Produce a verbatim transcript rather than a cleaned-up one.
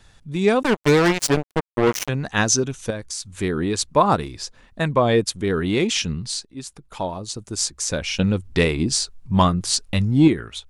The other varies in proportion as it affects various bodies, and by its variations is the cause of the succession of days, months, and years.